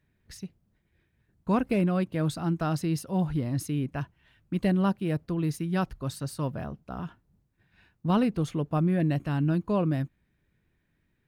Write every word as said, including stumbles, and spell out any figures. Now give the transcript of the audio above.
Korkein oikeus antaa siis ohjeen siitä, miten lakia tulisi jatkossa soveltaa. Valituslupa myönnetään noin kolmeen